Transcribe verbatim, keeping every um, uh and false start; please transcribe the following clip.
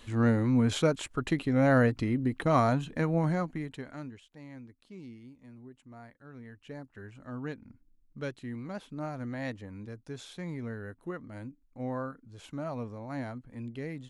room with such particularity because it will help you to understand the key in which my earlier chapters are written. But you must not imagine that this singular equipment or the smell of the lamp engaged